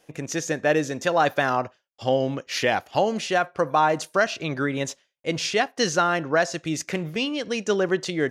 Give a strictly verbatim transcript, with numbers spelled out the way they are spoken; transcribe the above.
consistent. That is until I found Home Chef. Home Chef provides fresh ingredients and chef-designed recipes conveniently delivered to your